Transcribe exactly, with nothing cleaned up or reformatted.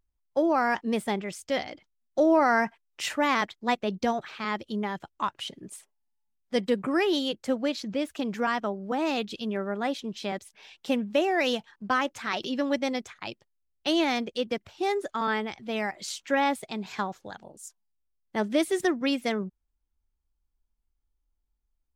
or misunderstood, or trapped like they don't have enough options. The degree to which this can drive a wedge in your relationships can vary by type, even within a type, and it depends on their stress and health levels. Now, this is the reason